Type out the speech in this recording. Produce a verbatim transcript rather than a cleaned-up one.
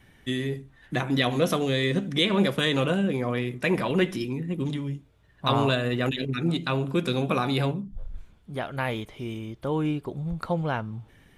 Thì đạp vòng đó xong rồi thích ghé quán cà phê nào đó rồi ngồi tán gẫu nói chuyện thấy cũng vui. Ông Ờ, là dạo này ông làm gì, ông cuối tuần ông có làm gì không? dạo này thì tôi cũng không làm